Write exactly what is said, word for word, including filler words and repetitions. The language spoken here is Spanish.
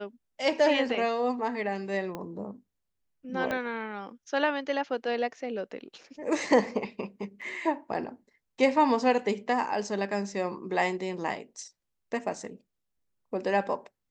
Este es el Fíjense. robo más grande del mundo. No, no, Bueno. no, no, no. Solamente la foto del axolotl. Bueno, ¿qué famoso artista alzó la canción Blinding Lights? Este es fácil. Cultura pop.